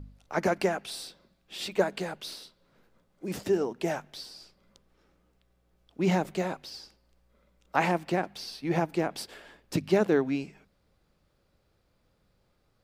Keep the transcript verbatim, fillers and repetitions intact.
I got gaps. She got gaps. We fill gaps. We have gaps. I have gaps. You have gaps. Together we